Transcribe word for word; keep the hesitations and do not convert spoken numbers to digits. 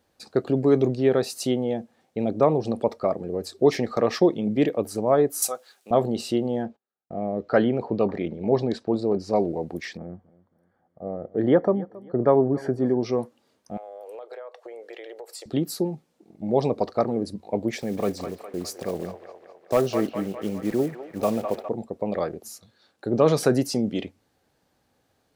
как любые другие растения. Иногда нужно подкармливать. Очень хорошо имбирь отзывается на внесение э, калийных удобрений. Можно использовать золу обычную. Э, летом, когда вы высадили уже э, на грядку имбирь, либо в теплицу, можно подкармливать обычной бродиловкой из травы. Также и имбирю данная подкормка понравится. Когда же садить имбирь?